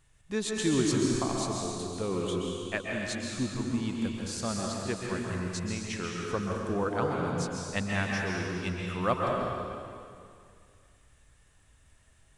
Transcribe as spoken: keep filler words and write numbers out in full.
This too is impossible to those, at least, who believe that the sun is different in its nature from the four elements and naturally incorruptible.